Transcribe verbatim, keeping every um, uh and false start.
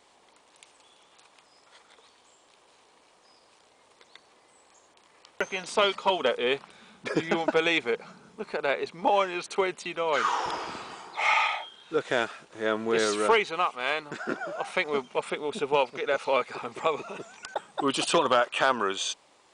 It's freaking so cold out here, you won't believe it. Look at that, it's minus twenty-nine. Look how yeah, we're it's uh, freezing up, man. I think we'll I think we'll survive. Get that fire going, brother. We were just talking about cameras.